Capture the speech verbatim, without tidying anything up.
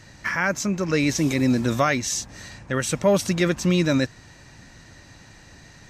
Had some delays in getting the device. They were supposed to give it to me, then they